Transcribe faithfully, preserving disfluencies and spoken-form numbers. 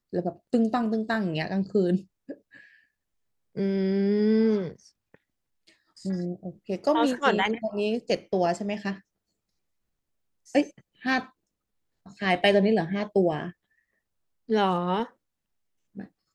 แล้วแบบตึ้งตั้งตึ้งตั้งอย่างเงี้ยกลางคืนอืมอืมโอเคก็เพราะมีก่อนหน้านี้ตอนนี้เจ็ดตัวใช่ไหมคะเอ้ยห้าขายไปตอนนี้เหลือห้าตัวหรอ